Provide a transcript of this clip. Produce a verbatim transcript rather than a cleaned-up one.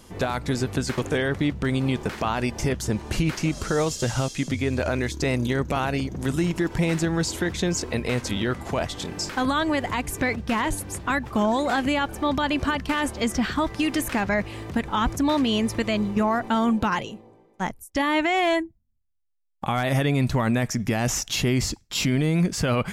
Doctors of Physical Therapy, bringing you the body tips and P T pearls to help you begin to understand your body, relieve your pains and restrictions, and answer your questions. Along with expert guests, our goal of the Optimal Body Podcast is to help you discover what optimal means within your own body. Let's dive in. All right, heading into our next guest, Chase Chewning. So